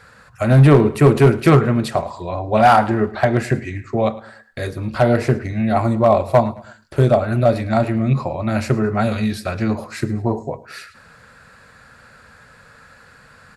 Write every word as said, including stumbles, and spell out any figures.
反正就就就就是这么巧合，我俩就是拍个视频说，哎，怎么拍个视频，然后你把我放推倒扔到警察局门口，那是不是蛮有意思的？这个视频会火。